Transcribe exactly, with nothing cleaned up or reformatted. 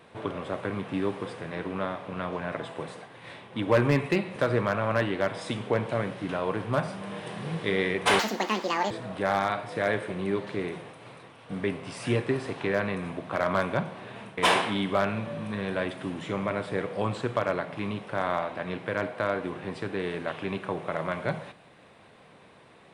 pues nos ha permitido pues tener una, una buena respuesta. Igualmente, esta semana van a llegar cincuenta ventiladores más. Eh, de cincuenta ventiladores. Ya se ha definido que veintisiete se quedan en Bucaramanga eh, y van, eh, la distribución van a ser once para la clínica Daniel Peralta de urgencias de la clínica Bucaramanga.